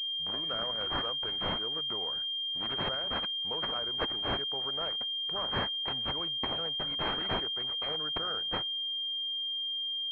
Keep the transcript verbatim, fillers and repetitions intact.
You now have something she'll adore. Need it fast? Most items can ship overnight. Plus, enjoy guaranteed free shipping and returns.